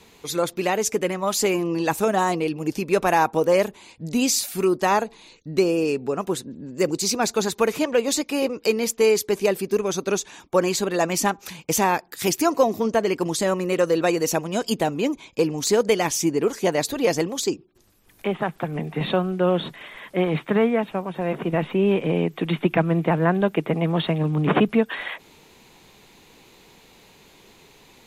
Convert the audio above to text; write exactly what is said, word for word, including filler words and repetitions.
los pilares que tenemos en la zona, en el municipio, para poder disfrutar de, bueno, pues de muchísimas cosas. Por ejemplo, yo sé que en este especial Fitur vosotros ponéis sobre la mesa esa gestión conjunta del Ecomuseo Minero del Valle de Samuñó y también el Museo de la Siderurgia de Asturias, el MUSI. Exactamente, son dos eh, estrellas, vamos a decir así, eh, turísticamente hablando, que tenemos en el municipio.